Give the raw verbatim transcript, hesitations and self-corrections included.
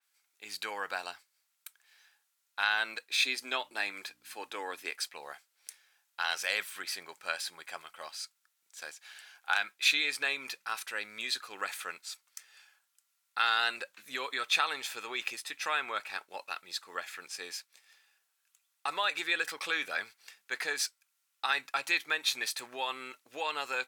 is Dorabella. And she's not named for Dora the Explorer, as every single person we come across says. Um, she is named after a musical reference. And your your challenge for the week is to try and work out what that musical reference is. I might give you a little clue though, because I I did mention this to one one other